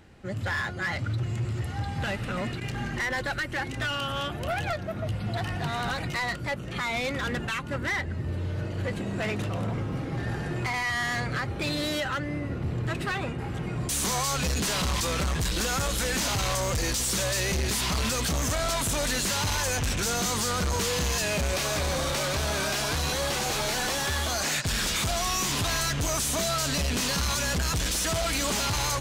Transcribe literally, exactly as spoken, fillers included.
It's bad, like, so cool. And I got my dress on, dress on, and it says pain on the back of it, which is pretty cool. And I see on the train. Falling down, but I'm loving how it stays. I look around for desire, love run away. Hold back, we're falling out, and I'll show you how